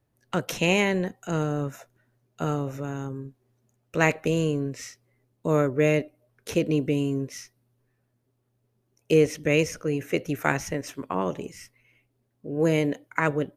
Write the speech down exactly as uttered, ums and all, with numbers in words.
a can of of um, black beans or red kidney beans is basically fifty-five cents from Aldi's. When I would